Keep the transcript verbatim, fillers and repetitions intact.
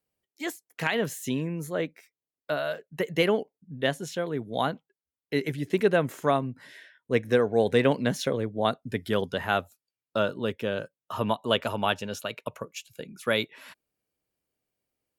just kind of seems like uh, they, they don't necessarily want, if you think of them from like their role, they don't necessarily want the guild to have uh, like a homo- like a homogenous like approach to things, right?